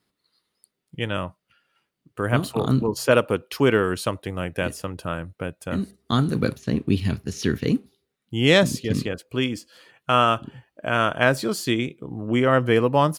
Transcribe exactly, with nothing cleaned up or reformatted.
you know, perhaps well, we'll, on, we'll set up a Twitter or something like that yeah. sometime. But uh, on the website, we have the survey. Yes, yes, yes, please. Uh, uh, as you'll see, we are available on